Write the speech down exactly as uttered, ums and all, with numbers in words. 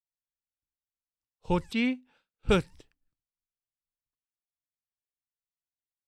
hotti, hutt.